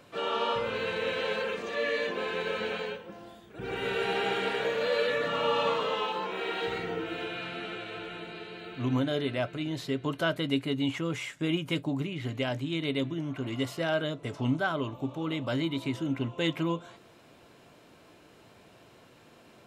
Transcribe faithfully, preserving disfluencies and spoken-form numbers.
Lumânările aprinse, purtate de credincioși, ferite cu grijă de adierele vântului de seară, pe fundalul cupolei Bazilicei Sfântul Petru,